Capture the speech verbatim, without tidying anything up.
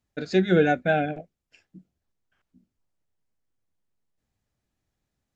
घर से भी हो जाता है।